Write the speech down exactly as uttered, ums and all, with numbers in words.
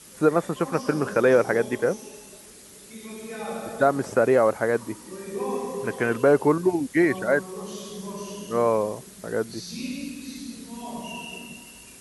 زي مثلا شفنا في فيلم الخلية والحاجات دي، فاهم؟ الدعم السريع والحاجات دي. لكن الباقي كله جيش عادي. اه الحاجات دي.